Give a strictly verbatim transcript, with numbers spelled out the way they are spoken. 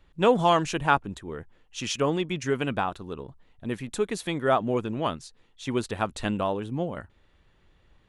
No harm should happen to her. She should only be driven about a little, and if he took his finger out more than once, she was to have ten dollars more.